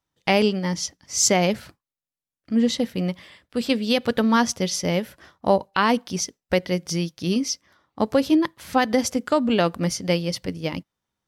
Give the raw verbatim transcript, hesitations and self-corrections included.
Έλληνας σεφ, νομίζω σεφ είναι, που είχε βγει από το MasterChef, ο Άκης Πετρετζίκης, όπου έχει ένα φανταστικό blog με συνταγές, παιδιά.